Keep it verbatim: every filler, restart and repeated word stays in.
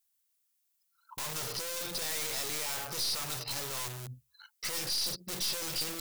On the third day, Eliab the son of Helon, prince of the children